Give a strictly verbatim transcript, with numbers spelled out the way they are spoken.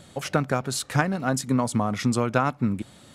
Aufstand gab es keinen einzigen osmanischen Soldaten.